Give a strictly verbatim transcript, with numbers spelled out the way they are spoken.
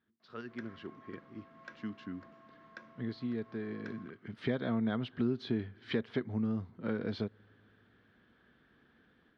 Tredje generation her i tyve tyve. Man kan sige, at øh, Fiat er jo nærmest blevet til Fiat fem hundrede. Øh, altså